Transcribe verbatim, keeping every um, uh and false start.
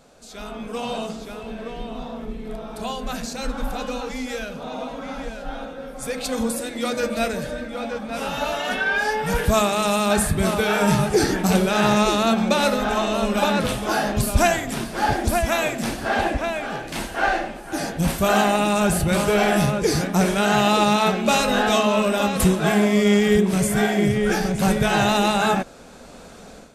شمرا تا محشر به فداییه، ذکر حسین یادت نره. نفس بده علم بردارم، حسین حسین، نفس بده علم بردارم تو این مسیر قدم.